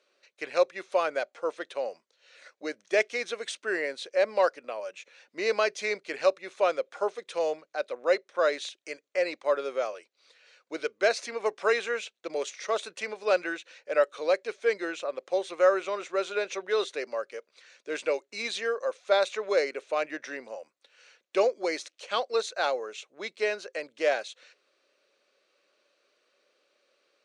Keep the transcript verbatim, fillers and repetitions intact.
can help you find that perfect home. With decades of experience and market knowledge, me and my team can help you find the perfect home at the right price in any part of the Valley. With the best team of appraisers, the most trusted team of lenders, and our collective fingers on the pulse of Arizona's residential real estate market, there's no easier or faster way to find your dream home. Don't waste countless hours, weekends, and gas